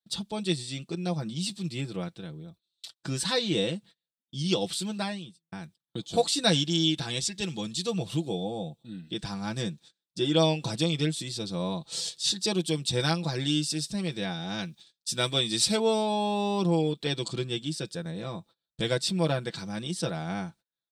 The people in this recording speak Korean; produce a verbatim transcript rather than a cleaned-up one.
첫 번째 지진 끝나고 한 이십 분 뒤에 들어왔더라고요. 그 사이에 일이 없으면 다행이지만 그렇죠. 혹시나 일이 당했을 때는 뭔지도 모르고 음. 당하는 이제 이런 과정이 될 수 있어서 실제로 좀 재난 관리 시스템에 대한 지난번 이제 세월호 때도 그런 얘기 있었잖아요. 배가 침몰하는데 가만히 있어라.